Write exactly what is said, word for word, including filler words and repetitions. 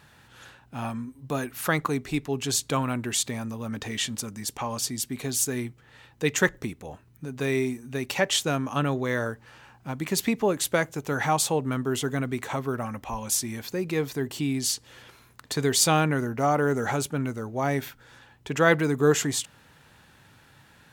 Um, but frankly, people just don't understand the limitations of these policies because they they trick people. They they catch them unaware uh, because people expect that their household members are going to be covered on a policy. If they give their keys to their son or their daughter, their husband or their wife to drive to the grocery store,